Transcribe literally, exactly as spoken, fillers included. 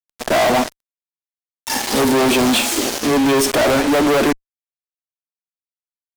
Calma. Meu Deus, gente. Meu Deus, cara. E agora?